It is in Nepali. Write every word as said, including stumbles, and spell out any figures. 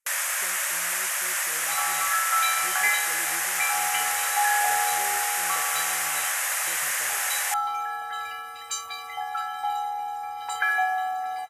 सन उन्नीस सौ चौरासी में ब्रिटिश टेलीविजन श्रृंखला the jewel in the crown में देखा करें।